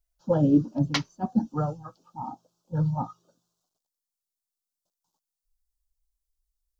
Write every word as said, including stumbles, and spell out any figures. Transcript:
played as a second rower prop in Rock.